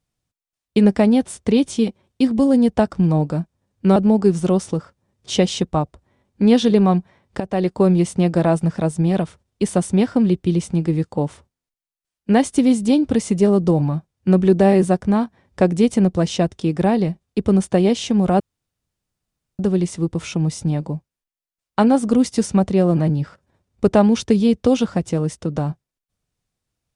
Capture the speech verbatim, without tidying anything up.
И, наконец, третьи, их было не так много, но одмогой взрослых, чаще пап, нежели мам, катали комья снега разных размеров и со смехом лепили снеговиков. Настя весь день просидела дома, наблюдая из окна, как дети на площадке играли и по-настоящему радовались выпавшему снегу. Она с грустью смотрела на них, потому что ей тоже хотелось туда.